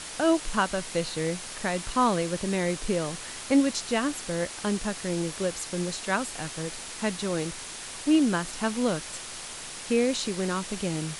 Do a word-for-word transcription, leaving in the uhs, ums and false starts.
"Oh, Papa Fisher!" cried Polly with a merry peal, in which Jasper, unpuckering his lips from the Strauss effort, had joined. "We must have looked." Here she went off again.